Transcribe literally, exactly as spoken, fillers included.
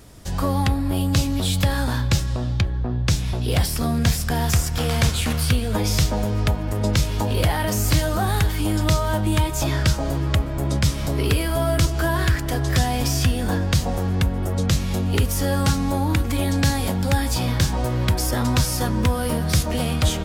И не мечтала, я словно в сказке очутилась. Я расцвела в его объятиях, в его руках такая сила. И целомудренное платье само собою с плеч